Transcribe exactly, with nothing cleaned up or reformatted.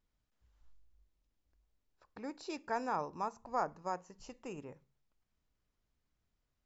включи канал москва двадцать четыре